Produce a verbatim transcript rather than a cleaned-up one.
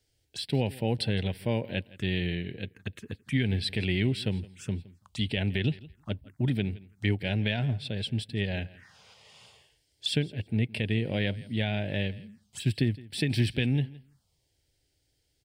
stor fortaler for, at, øh, at, at, at dyrene skal leve, som, som de gerne vil. Og ulven vil jo gerne være her, så jeg synes, det er synd, at den ikke kan det. Og jeg, jeg øh, synes, det er sindssygt spændende.